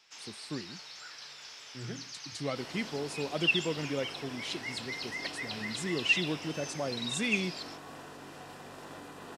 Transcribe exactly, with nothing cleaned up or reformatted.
for free mm-hmm. to, to other people. So other people are going to be like, holy shit, he's worked with X, Y, and Z, or she worked with X, Y, and Z.